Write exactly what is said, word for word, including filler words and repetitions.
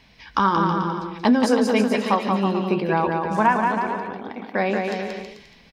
Um, and those are the things that help me figure out what I want to do in my life, right?